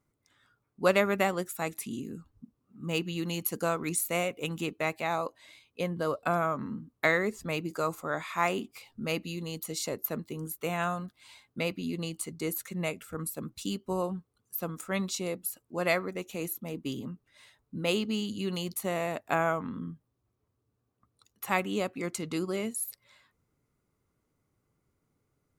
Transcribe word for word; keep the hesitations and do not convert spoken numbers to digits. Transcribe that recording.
whatever that looks like to you. Maybe you need to go reset and get back out in the um, earth. Maybe go for a hike. Maybe you need to shut some things down. Maybe you need to disconnect from some people, some friendships, whatever the case may be. Maybe you need to um, tidy up your to-do list.